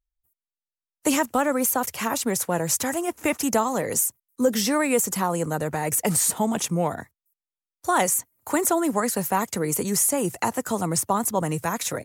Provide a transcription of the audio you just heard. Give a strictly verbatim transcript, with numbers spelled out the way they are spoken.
They have buttery soft cashmere sweaters starting at fifty dollars, luxurious Italian leather bags, and so much more. Plus, Quince only works with factories that use safe, ethical, and responsible manufacturing.